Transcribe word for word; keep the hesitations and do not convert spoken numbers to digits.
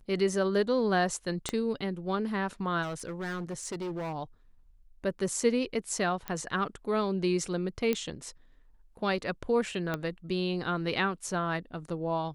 It is a little less than two and one half miles around the city wall, but the city itself has outgrown these limitations, quite a portion of it being on the outside of the wall.